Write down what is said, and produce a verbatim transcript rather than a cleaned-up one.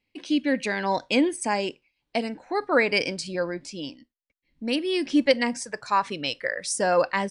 Keep your journal in sight and incorporate it into your routine. Maybe you keep it next to the coffee maker, so as